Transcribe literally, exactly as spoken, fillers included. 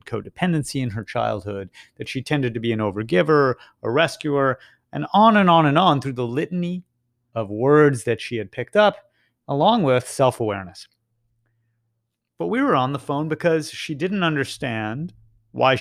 codependency in her childhood, that she tended to be an overgiver, a rescuer, and on and on and on through the litany of words that she had picked up, along with self-awareness. But we were on the phone because she didn't understand why